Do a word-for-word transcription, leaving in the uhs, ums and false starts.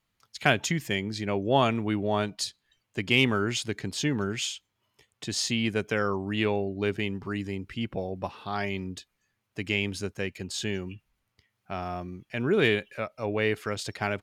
it's kind of two things. You know, one, we want the gamers, the consumers, to see that there are real living, breathing people behind the games that they consume. Um, and really a, a way for us to kind of